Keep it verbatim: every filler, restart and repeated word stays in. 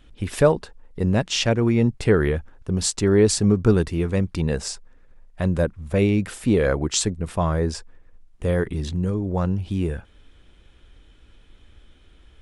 He felt, in that shadowy interior, the mysterious immobility of emptiness, and that vague fear which signifies, "There is no one here."